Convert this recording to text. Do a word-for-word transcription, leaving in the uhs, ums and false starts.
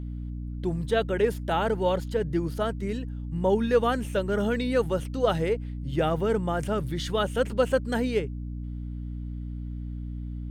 तुमच्याकडे स्टार वॉर्सच्या दिवसांतील मौल्यवान संग्रहणीय वस्तू आहे यावर माझा विश्वासच बसत नाहीये.